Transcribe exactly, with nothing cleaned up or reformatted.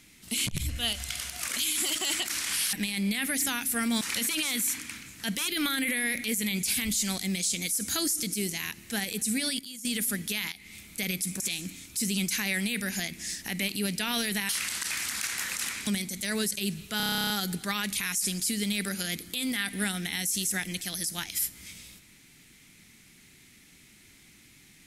But man never thought for a moment. The thing is, a baby monitor is an intentional emission. It's supposed to do that, but it's really easy to forget that it's broadcasting to the entire neighborhood. I bet you a dollar that that there was a bug broadcasting to the neighborhood in that room as he threatened to kill his wife.